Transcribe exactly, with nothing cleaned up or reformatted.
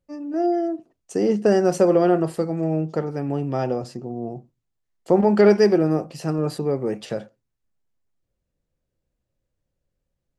No, sí, está bien, o sea, por lo menos no fue como un carrete muy malo, así como... Fue un buen carrete, pero no, quizás no lo supe aprovechar.